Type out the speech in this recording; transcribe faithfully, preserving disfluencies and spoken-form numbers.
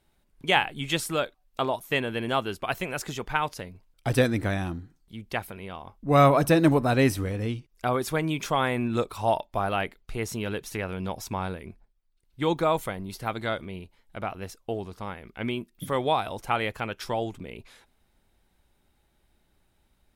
Yeah, you just look a lot thinner than in others, but I think that's because you're pouting. I don't think I am. You definitely are. Well, I don't know what that is, really. Oh, it's when you try and look hot by, like, piercing your lips together and not smiling. Your girlfriend used to have a go at me about this all the time. I mean, for a while, Talia kind of trolled me.